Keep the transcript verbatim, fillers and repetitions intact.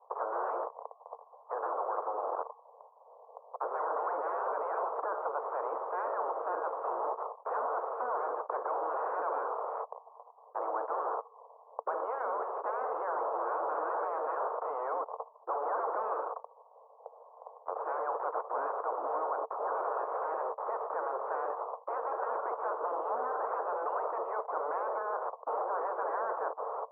Tonight is the word of the Lord. As they were going down to the outskirts of the city, Samuel said to Saul, "Tell the servant to go on ahead of us." And he went on. "But you stand here a while, that I may announce to you the word of God." And Samuel took a flask of oil and poured it on his head and kissed him and said, "Is it not because the Lord has anointed you commander over his inheritance?"